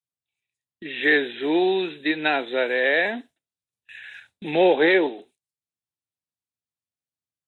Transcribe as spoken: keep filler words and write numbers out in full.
Jesus de Nazaré morreu